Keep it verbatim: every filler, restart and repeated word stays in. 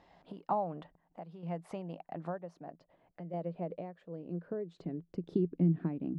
He owned that he had seen the advertisement and that it had actually encouraged him to keep in hiding.